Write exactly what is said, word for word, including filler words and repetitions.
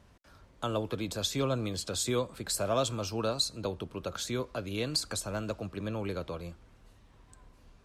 En l'autorització, l'Administració fixarà les mesures d'autoprotecció adients que seran de compliment obligatori.